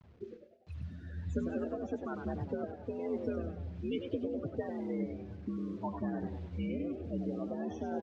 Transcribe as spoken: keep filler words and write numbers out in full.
Századosok már megtörtént, mit tudunk tenni, akár én egy eladását,